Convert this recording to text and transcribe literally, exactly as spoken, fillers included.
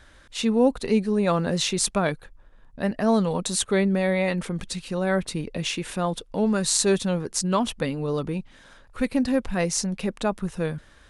She walked eagerly on as she spoke, and Elinor, to screen Marianne from particularity, as she felt almost certain of its not being Willoughby, quickened her pace and kept up with her.